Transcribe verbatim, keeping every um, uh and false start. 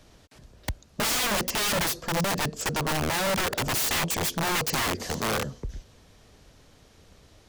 Only the tab is permitted for the remainder of a soldier's military career.